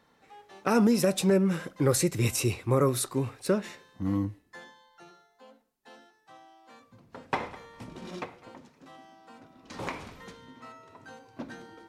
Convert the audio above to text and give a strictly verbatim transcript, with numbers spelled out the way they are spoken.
A my začneme nosit věci, Morousku, což? Hmm.